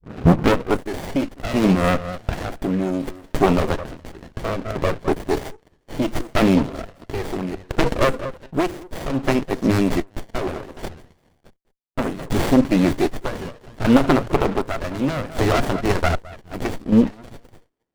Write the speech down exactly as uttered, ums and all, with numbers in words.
But with this heat anymore, I have to move to another country. Um, but with this heat anymore, okay, so when you put up with something, it means it's elevated. You simply use the expression. I'm not going to put up with that anymore, so you have to hear that. I just